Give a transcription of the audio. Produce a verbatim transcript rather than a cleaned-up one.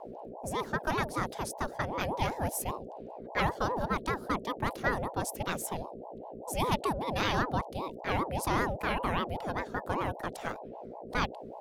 যি সকলক যথেষ্ট সন্মান দিয়া হৈছিল আৰু সম্ভৱতঃ সতী প্ৰথা অনুপস্থিত আছিল, যিহেতু বিনায়ৱতী আৰু বিজয়ঙ্কাৰ দৰে বিধৱাসকলৰ কথা তাত